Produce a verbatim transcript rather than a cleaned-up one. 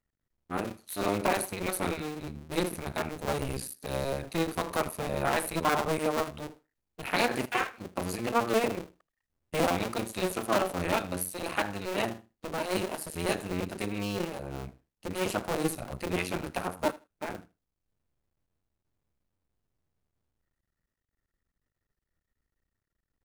تمام. خصوصا لو انت عايز تجيب مثلا بيت في مكان كويس، ت- تفكر في عايز تجيب عربية برضه. الحاجات دي بتاعت التفاصيل دي برضه هي هي ممكن تصرفها رفاهيات، بس لحد ما تبقى ايه الأساسيات إن أنت تبني آه، تبني عيشة كويسة أو تبني عيشة مرتاحة في بلد، فاهم؟